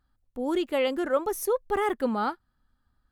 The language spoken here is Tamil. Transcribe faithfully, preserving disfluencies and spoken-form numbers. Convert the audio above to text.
பூரி கிழங்கு ரொம்ப சூப்பரா இருக்குமா.